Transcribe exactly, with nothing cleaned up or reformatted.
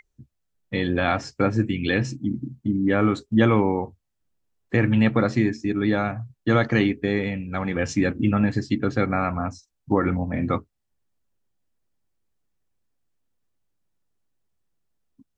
en las clases de inglés y, y ya los, ya lo terminé, por así decirlo, ya, ya lo acredité en la universidad y no necesito hacer nada más por el momento.